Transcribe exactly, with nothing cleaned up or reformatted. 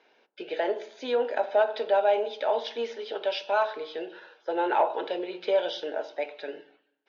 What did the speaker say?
Die Grenzziehung erfolgte dabei nicht ausschließlich unter sprachlichen, sondern auch unter militärischen Aspekten.